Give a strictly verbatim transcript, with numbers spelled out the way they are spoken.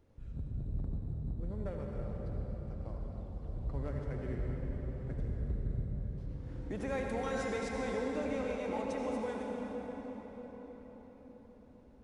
형 닮았다. 잠깐 건강히 잘 기르고 파이팅. 위트가이 동환씨 멕시코의 용덕이 형에게 멋진 모습을